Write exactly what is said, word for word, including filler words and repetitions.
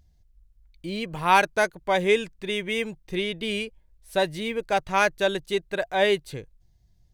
ई भारतक पहिल त्रिविम थ्रीडी सजीव कथा चलचित्र अछि।